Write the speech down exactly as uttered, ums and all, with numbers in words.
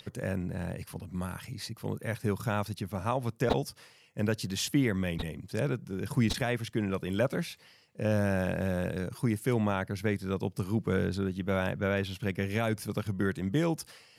En uh, ik vond het magisch. Ik vond het echt heel gaaf dat je een verhaal vertelt en dat je de sfeer meeneemt. Hè. De, de goede schrijvers kunnen dat in letters. Uh, uh, goede filmmakers weten dat op te roepen, zodat je bij, bij wijze van spreken ruikt wat er gebeurt in beeld.